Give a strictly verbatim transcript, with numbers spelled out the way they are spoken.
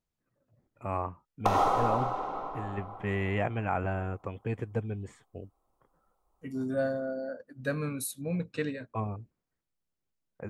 اه ماشي، ايه العضو اللي بيعمل على تنقية الدم من السموم؟ ال- الدم من السموم، الكلية. اه